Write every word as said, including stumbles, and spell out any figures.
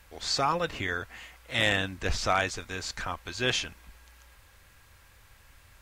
solid here and the size of this composition.